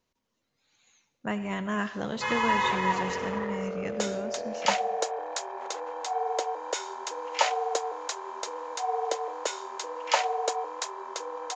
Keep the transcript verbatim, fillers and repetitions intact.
وگرنه اخلاقش که با اشاره گذاشتن مهریه درست میشه.